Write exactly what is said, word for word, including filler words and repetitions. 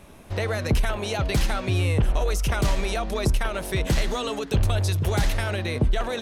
They rather count me out than count me in. Always count on me, y'all boys counterfeit. Ain't rolling with the punches, boy, I counted it. Y'all really